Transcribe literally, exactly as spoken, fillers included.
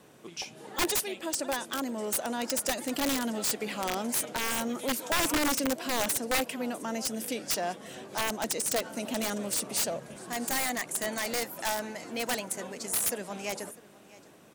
I'm just really passionate about animals, and I just don't think any animals should be harmed. Um, we've always managed in the past, so why can we not manage in the future? Um, I just don't think any animals should be shot. I'm Diane Acton. I live um, near Wellington, which is sort of on the edge of